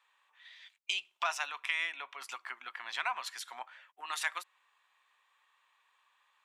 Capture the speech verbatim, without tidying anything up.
Y pasa lo que, lo, pues, lo que, lo que mencionamos, que es como uno se acostumbra